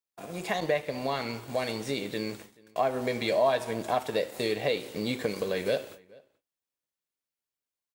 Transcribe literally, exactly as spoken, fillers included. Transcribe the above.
you came back and won one N Z, and I remember your eyes when after that third heat, and you couldn't believe it.